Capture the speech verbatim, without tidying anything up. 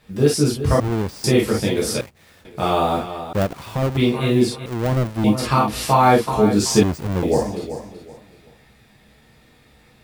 this is probably a safer thing to say. Uh, that Harbin is one of the top five coldest cities in the world.